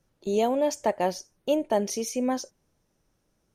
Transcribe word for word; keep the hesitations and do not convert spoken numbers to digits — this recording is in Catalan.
Hi ha unes taques intensíssimes